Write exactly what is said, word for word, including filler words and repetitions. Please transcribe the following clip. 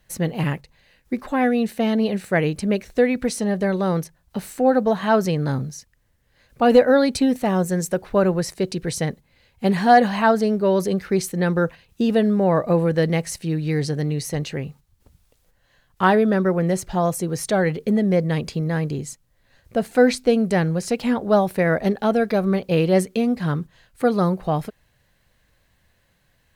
Act, requiring Fannie and Freddie to make thirty percent of their loans affordable housing loans. By the early two thousands, the quota was fifty percent, and H U D housing goals increased the number even more over the next few years of the new century. I remember when this policy was started in the mid nineteen nineties. The first thing done was to count welfare and other government aid as income for loan qualification.